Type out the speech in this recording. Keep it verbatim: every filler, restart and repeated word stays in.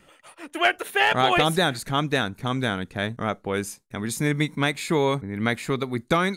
Do I have to fanboys? All right, calm down. Just calm down. Calm down, okay? All right, boys. Now we just need to make sure. We need to make sure that we don't